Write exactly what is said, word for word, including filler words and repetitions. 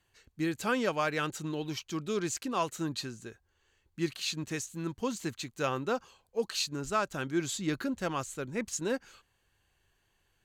Britanya varyantının oluşturduğu riskin altını çizdi. Bir kişinin testinin pozitif çıktığı anda o kişinin zaten virüsü yakın temasların hepsine